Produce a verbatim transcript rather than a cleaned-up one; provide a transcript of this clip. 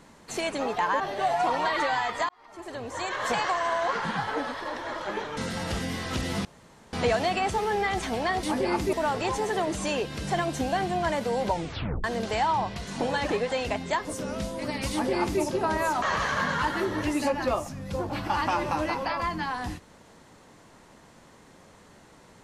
취해줍니다. 정말 좋아하죠? 최수종 씨 최고! 네, 연예계에 소문난 장난꾸러기 최수종 씨. 촬영 중간중간에도 멈추었는데요. 정말 개그쟁이 같죠? 아니, 앞에 키워요. 아들 부르셨죠? 아들 노래 따라나.